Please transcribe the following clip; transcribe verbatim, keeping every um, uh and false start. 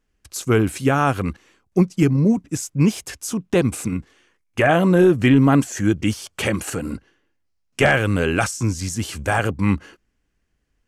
zwölf Jahren, und ihr Mut ist nicht zu dämpfen. Gerne will man für dich kämpfen. Gerne lassen sie sich werben